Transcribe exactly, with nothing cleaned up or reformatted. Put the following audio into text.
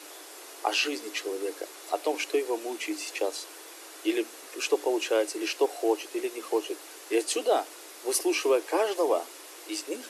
о жизни человека, о том, что его мучает сейчас, или что получается, или что хочет, или не хочет. И отсюда, выслушивая каждого из них,